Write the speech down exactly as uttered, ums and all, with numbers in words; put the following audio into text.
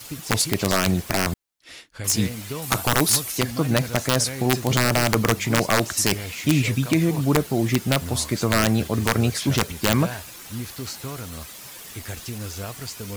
poskytování právní. A Chorus v těchto dnech také spolu pořádá dobročinnou aukci, jejíž výtěžek bude použit na poskytování odborných služeb těm,